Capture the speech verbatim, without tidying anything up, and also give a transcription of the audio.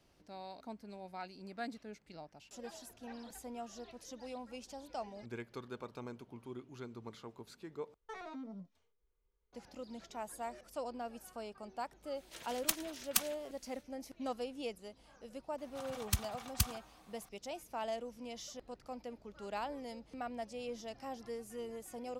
to kontynuowali i nie będzie to już pilotaż. Przede wszystkim seniorzy potrzebują wyjścia z domu. Dyrektor Departamentu Kultury Urzędu Marszałkowskiego. W tych trudnych czasach chcą odnowić swoje kontakty, ale również, żeby zaczerpnąć nowej wiedzy. Wykłady były różne odnośnie bezpieczeństwa, ale również pod kątem kulturalnym. Mam nadzieję, że każdy z seniorów